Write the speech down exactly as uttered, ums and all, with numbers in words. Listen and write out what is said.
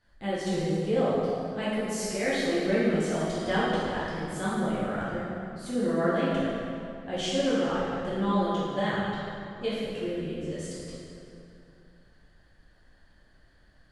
As to his guilt, I could scarcely bring myself to doubt that, in some way or other, sooner or later, I should arrive at the knowledge of that, if it really existed.